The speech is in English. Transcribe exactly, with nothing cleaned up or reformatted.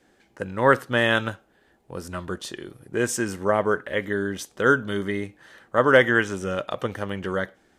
The Northman was number two. This is Robert Eggers' third movie. Robert Eggers is an up-and-coming director.